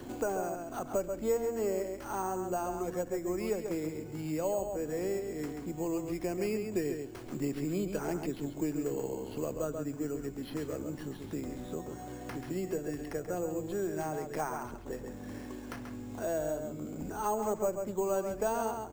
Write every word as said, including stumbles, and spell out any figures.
appartiene alla una categoria che di opere tipologicamente definita anche su quello, sulla base di quello che diceva Lucio stesso, definita nel catalogo generale carte. Eh, ha una particolarità